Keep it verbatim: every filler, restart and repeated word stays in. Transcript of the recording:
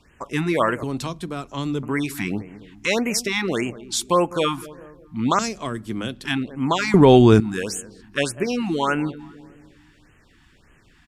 in the article and talked about on the briefing, Andy Stanley spoke of my argument and my role in this as being one